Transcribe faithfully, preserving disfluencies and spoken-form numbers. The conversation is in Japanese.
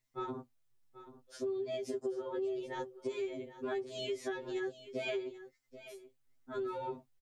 そのね、つくぞ鬼になって、まあ、じいさんに会って、あの、